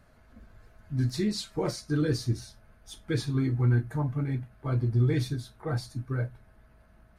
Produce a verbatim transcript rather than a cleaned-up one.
The dish was delicious, especially when accompanied by the delicious crusty bread.